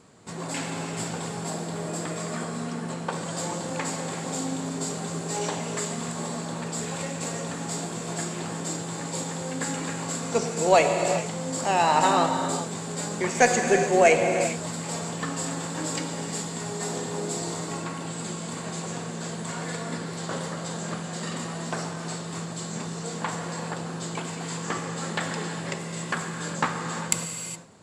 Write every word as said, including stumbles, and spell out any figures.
Good boy. Ah, you're such a good boy.